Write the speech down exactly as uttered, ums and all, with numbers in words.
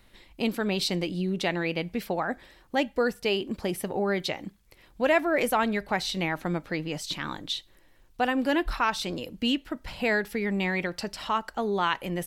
information that you generated before, like birth date and place of origin, whatever is on your questionnaire from a previous challenge. But I'm going to caution you, be prepared for your narrator to talk a lot in this